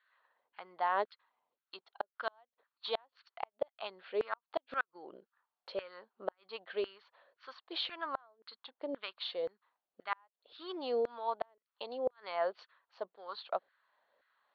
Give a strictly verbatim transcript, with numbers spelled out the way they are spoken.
and that it occurred just at the entry of the dragoon, till by degrees suspicion amounted to conviction that he knew more than anyone else supposed of.